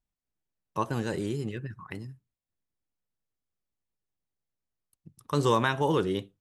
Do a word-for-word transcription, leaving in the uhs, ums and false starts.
Có cần gợi ý thì nhớ phải hỏi nhé. Con rùa mang gỗ của gì?